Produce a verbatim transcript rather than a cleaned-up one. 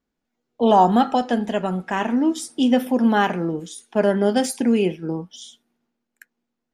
L'home pot entrebancar-los i deformar-los, però no destruir-los.